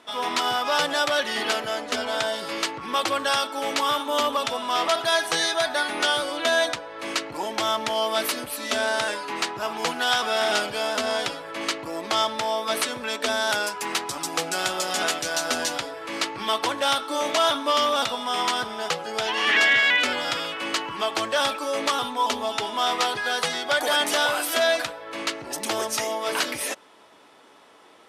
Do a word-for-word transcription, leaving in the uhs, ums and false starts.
Abana balira nanjala makonda kumwambo bakoma bakazi badanga ule kumamo basimsiya amuna banga kumamo basimleka amuna banga makonda kumwambo bakoma wana balira nanjala makonda kumwambo bakoma bakazi badanga ule kumamo basimsiya